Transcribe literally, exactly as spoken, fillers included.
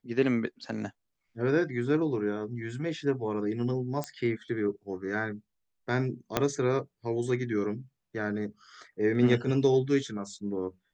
Gidelim bir- seninle. Evet, evet, güzel olur ya. Yüzme işi de bu arada inanılmaz keyifli bir hobi. Yani ben ara sıra havuza gidiyorum. Yani evimin Hı hı. yakınında olduğu için aslında o.